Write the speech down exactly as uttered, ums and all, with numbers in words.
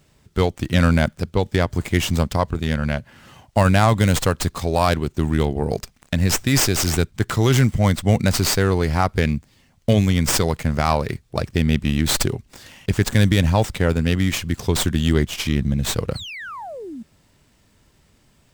built the internet, that built the applications on top of the internet, are now going to start to collide with the real world. And his thesis is that the collision points won't necessarily happen only in Silicon Valley like they may be used to. If it's going to be in healthcare, then maybe you should be closer to U H G in Minnesota.